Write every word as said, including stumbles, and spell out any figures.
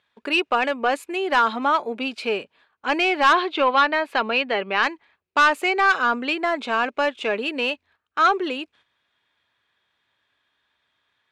છોકરી પણ બસની રાહમાં ઊભી છે અને રાહ જોવાના સમય દરમિયાન પાસેના આંબલીના ઝાડ પર ચડીને આંબલી